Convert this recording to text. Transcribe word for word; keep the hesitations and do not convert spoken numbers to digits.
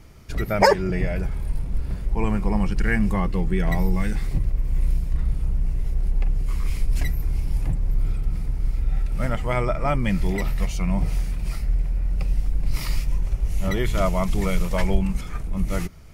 viisikymmentä milliä ja kolmen kolmoset renkaat on vielä alla. Ja meinas vähän lämmin tulla tossa no. Ja lisää vaan tulee tota lunta. On tää